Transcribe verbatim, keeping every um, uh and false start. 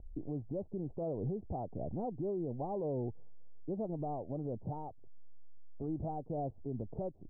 was just getting started with his podcast. Now Gillie and Wallo, you're talking about one of the top three podcasts in the country.